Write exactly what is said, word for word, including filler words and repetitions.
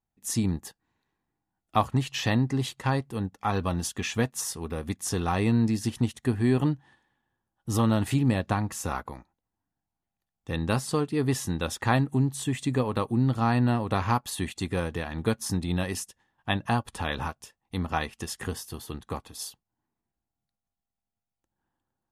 ziemt. Auch nicht Schändlichkeit und albernes Geschwätz oder Witzeleien, die sich nicht gehören, sondern vielmehr Danksagung. Denn das sollt ihr wissen, dass kein Unzüchtiger oder Unreiner oder Habsüchtiger, der ein Götzendiener ist, ein Erbteil hat im Reich des Christus und Gottes.